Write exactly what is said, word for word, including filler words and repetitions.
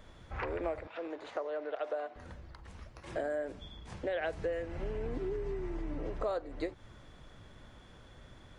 معك محمد إن شاء الله. يوم نلعب آه نلعب كود